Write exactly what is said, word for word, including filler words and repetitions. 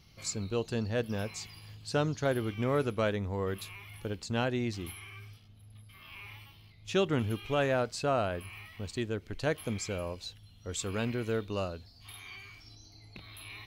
and built-in head nets, some try to ignore the biting hordes, but it's not easy. Children who play outside must either protect themselves or surrender their blood.